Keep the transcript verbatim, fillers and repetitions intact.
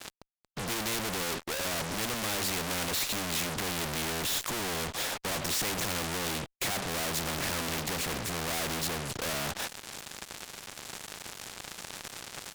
being able to uh, minimize the amount of S K Us you bring into your school, while at the same time really capitalizing on how many different varieties of uh,